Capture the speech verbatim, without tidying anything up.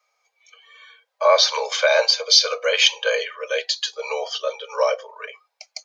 Arsenal fans have a celebration day related to the North London rivalry.